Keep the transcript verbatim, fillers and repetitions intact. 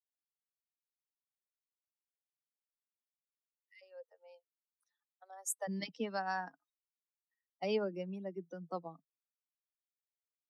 أيوه تمام. أنا هاستناكِ بقى. أيوه جميلة جدًا طبعًا.